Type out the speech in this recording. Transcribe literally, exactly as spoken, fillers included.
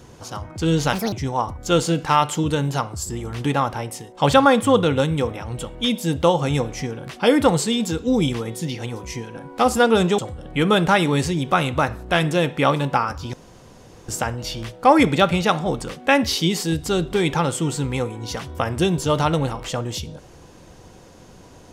伤。这是闪一句话，这是他初登场时有人对他的台词。好像卖座的人有两种，一直都很有趣的人，还有一种是一直误以为自己很有趣的人。当时那个人就种人，原本他以为是一半一半，但在表演的打击三七，高宇比较偏向后者，但其实这对他的术式没有影响，反正只要他认为好笑就行了。